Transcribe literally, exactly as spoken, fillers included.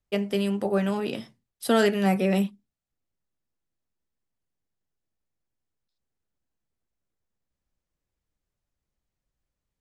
que han tenido un poco de novia. Eso no tiene nada que ver.